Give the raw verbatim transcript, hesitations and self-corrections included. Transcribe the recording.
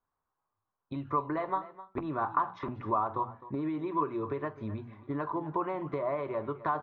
Il problema veniva accentuato nei velivoli operativi nella componente aerea dotata